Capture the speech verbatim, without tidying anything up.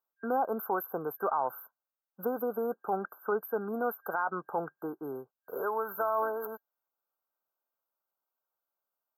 Mehr Infos findest du auf w w w punkt schulze Bindestrich graben punkt de. It was always